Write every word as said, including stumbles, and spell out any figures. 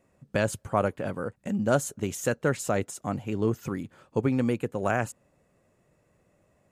best product ever, and thus they set their sights on Halo three, hoping to make it the last